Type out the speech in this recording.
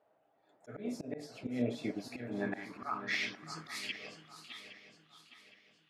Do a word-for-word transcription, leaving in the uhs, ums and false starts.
The reason this community was given the name Rush